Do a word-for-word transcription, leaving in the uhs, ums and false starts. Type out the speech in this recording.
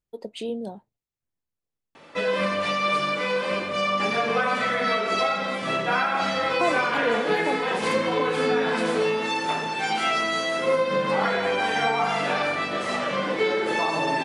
tập gym rồi.